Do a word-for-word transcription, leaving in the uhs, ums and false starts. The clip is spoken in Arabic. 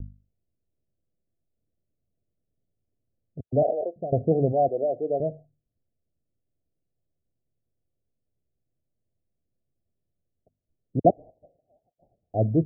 لا لا، بص على شغل بعض بقى كده بس. لا، عديت